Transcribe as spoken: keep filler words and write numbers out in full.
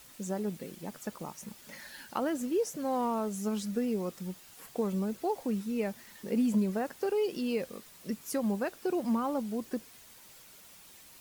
за людей. Як це класно. Але, звісно, завжди от в кожну епоху є різні вектори, і цьому вектору мала бути